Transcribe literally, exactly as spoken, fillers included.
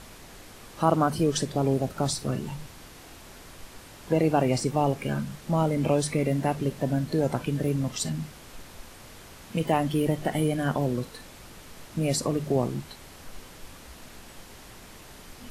Harmaat hiukset valuivat kasvoille. Veri värjäsi valkean, maalin roiskeiden täplittämän työtakin rinnuksen. Mitään kiirettä ei enää ollut. Mies oli kuollut.